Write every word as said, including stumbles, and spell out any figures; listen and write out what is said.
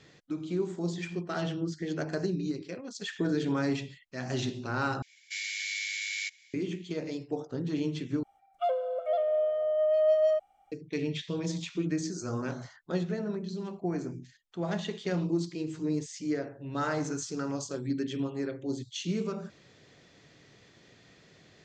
do que eu fosse escutar as músicas da academia, que eram essas coisas mais é, agitadas. Vejo que é importante a gente ver o que a gente toma esse tipo de decisão, né? Mas, Brenda, me diz uma coisa. Tu acha que a música influencia mais assim na nossa vida de maneira positiva